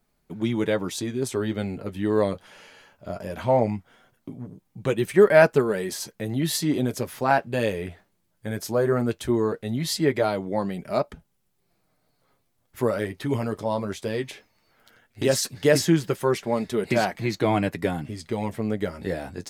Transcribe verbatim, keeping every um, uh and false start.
we would ever see this, or even a viewer on, uh, at home. But if you're at the race and you see, and it's a flat day and it's later in the tour, and you see a guy warming up for a two hundred kilometer stage, Guess guess who's the first one to attack? He's, he's going at the gun. He's going from the gun. Yeah, it's